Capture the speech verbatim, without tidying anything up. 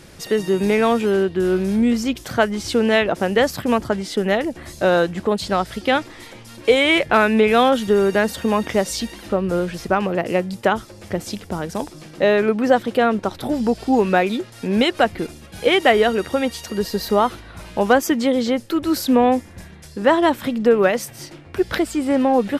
espèce de mélange de musique traditionnelle, enfin d'instruments traditionnels euh, du continent africain et un mélange de, d'instruments classiques comme, euh, je sais pas moi, la, la guitare classique par exemple. Euh, le blues africain, on retrouve beaucoup au Mali, mais pas que. Et d'ailleurs, le premier titre de ce soir, on va se diriger tout doucement vers l'Afrique de l'Ouest, plus précisément au Burkina